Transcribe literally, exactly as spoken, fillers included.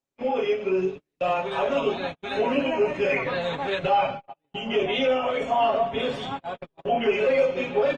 இங்கே வீராவேசமாக பேசி உங்கள் இதயத்தில்